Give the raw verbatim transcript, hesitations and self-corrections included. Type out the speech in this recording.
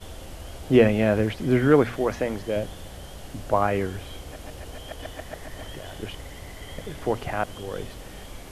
Yeah, yeah. There's there's really four things that buyers. Yeah, there's four categories.